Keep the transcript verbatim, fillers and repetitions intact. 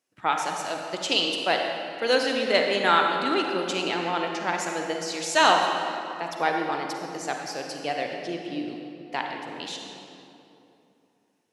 process of the change. But for those of you that may not be doing coaching and want to try some of this yourself, that's why we wanted to put this episode together, to give you that information.